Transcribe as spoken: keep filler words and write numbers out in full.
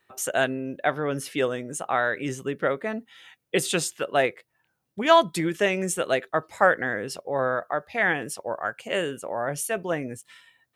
and everyone's feelings are easily broken. It's just that like we all do things that like our partners or our parents or our kids or our siblings